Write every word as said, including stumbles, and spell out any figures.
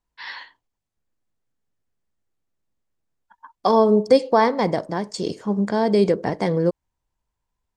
Ôm tiếc quá mà đợt đó chị không có đi được bảo tàng luôn.